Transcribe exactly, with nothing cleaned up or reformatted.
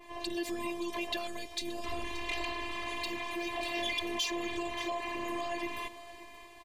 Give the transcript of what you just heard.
Delivery will be direct to your home. Take great care to ensure your proper arriving.